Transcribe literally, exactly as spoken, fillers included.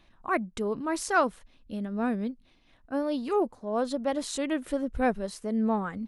I'd do it myself in a moment, only your claws are better suited for the purpose than mine.